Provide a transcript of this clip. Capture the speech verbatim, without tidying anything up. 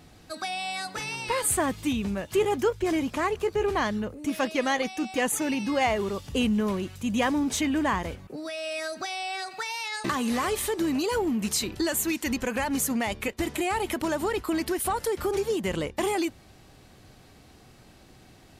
Passa a Tim, ti raddoppia le ricariche per un anno, ti fa chiamare tutti a soli due euro e noi ti diamo un cellulare. iLife duemilaundici, la suite di programmi su Mac per creare capolavori con le tue foto e condividerle. Reali-